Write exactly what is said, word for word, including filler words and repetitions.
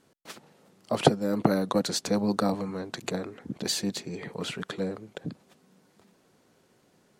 After the empire got a stable government again, the city was reclaimed.